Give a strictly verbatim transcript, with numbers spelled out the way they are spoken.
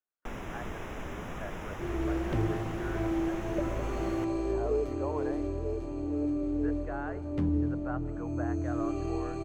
How is it going, eh? This guy is about to go back out on tour.